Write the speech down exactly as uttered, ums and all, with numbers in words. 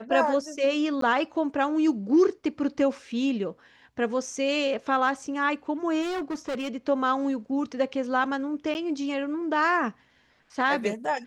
para Verdade. você ir lá e comprar um iogurte para o teu filho, para você falar assim, ai, como eu gostaria de tomar um iogurte daqueles lá, mas não tenho dinheiro, não dá, É sabe? verdade.